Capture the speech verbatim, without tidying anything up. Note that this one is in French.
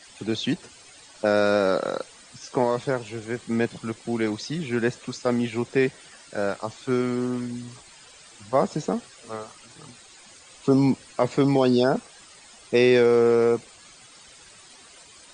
tout de suite. Euh, ce qu'on va faire, je vais mettre le poulet aussi. Je laisse tout ça mijoter euh, à feu bas, c'est ça? Ouais. Feu, à feu moyen. Et euh,